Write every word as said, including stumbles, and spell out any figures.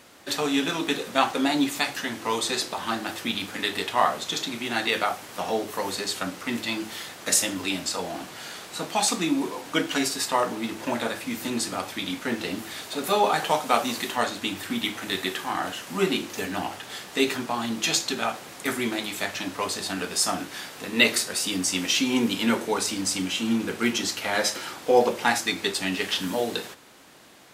I'll tell you a little bit about the manufacturing process behind my three D printed guitars, just to give you an idea about the whole process from printing, assembly, and so on. So possibly a good place to start would be to point out a few things about three D printing. So though I talk about these guitars as being three D printed guitars, really they're not. They combine just about every manufacturing process under the sun. The necks are C N C machined, the inner core C N C machined, the bridge is cast, all the plastic bits are injection molded.